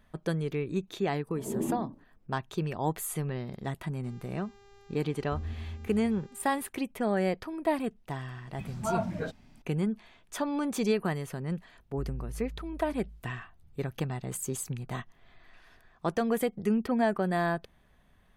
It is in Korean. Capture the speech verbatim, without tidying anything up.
어떤 일을 익히 알고 있어서 막힘이 없음을 나타내는데요. 예를 들어 그는 산스크리트어에 통달했다라든지 그는 천문지리에 관해서는 모든 것을 통달했다 이렇게 말할 수 있습니다. 어떤 것에 능통하거나